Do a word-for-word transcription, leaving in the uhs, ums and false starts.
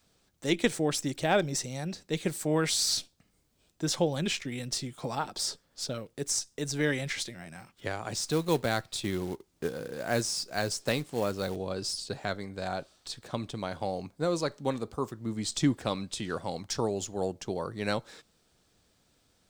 they could force the academy's hand. They could force this whole industry into collapse. So it's it's very interesting right now. Yeah, I still go back to uh, as as thankful as I was to having that to come to my home. That was like one of the perfect movies to come to your home. Turtles World Tour, you know.